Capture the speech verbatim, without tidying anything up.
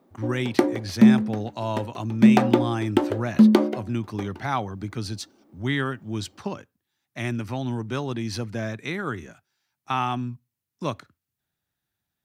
great example of a mainline threat of nuclear power because it's where it was put and the vulnerabilities of that area. Um, look,